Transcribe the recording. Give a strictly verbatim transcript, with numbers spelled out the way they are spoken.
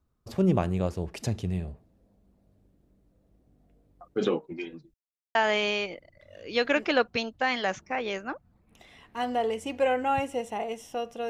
손이 많이 가서 귀찮긴 해요. 그죠, 그게 이제. La de, yo creo que lo pinta en las calles, ¿no? Ándale, sí, pero no es esa, es otro